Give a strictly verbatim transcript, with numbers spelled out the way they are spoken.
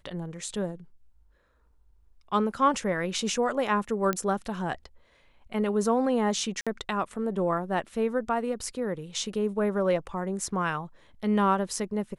and understood. On the contrary, she shortly afterwards left a hut, and it was only as she tripped out from the door that, favored by the obscurity, she gave Waverley a parting smile and nod of significance.